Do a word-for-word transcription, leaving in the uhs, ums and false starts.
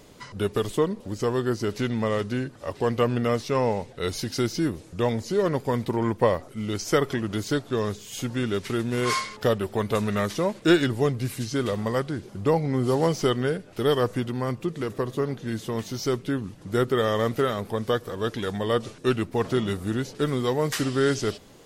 des personnes. Vous savez que c'est une maladie à contamination euh, successive. Donc si on ne contrôle pas le cercle de ceux qui ont subi les premiers cas de contamination, et ils vont diffuser la maladie. Donc nous avons cerné très rapidement toutes les personnes qui sont susceptibles d'être rentrées en contact avec les malades et de porter le virus. Et nous avons surveillé cette